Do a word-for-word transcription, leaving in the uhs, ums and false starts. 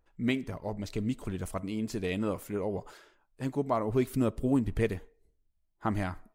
mængder, og man skal mikroliter fra den ene til det andet og flytte over. Han kunne bare overhovedet ikke finde ud af at bruge en pipette, ham her,